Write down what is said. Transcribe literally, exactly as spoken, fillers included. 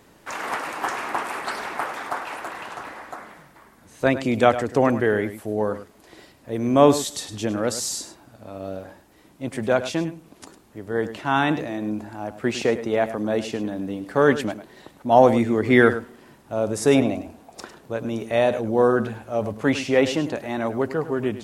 Thank you, Doctor Thornberry, for a most generous uh, introduction. You're very kind, and I appreciate the affirmation and the encouragement from all of you who are here uh, this evening. Let me add a word of appreciation to Anna Wicker. Where did